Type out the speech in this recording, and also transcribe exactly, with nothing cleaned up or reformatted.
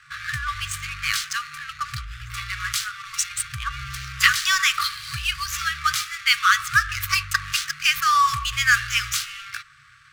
블루 있을 때 없죠? 블루 깜짝 있을 때 마지막으로 보시겠어요? 작년에 거의 우승할 뻔했는데 마지막에 살짝 삐끗해서 미넨한테 우승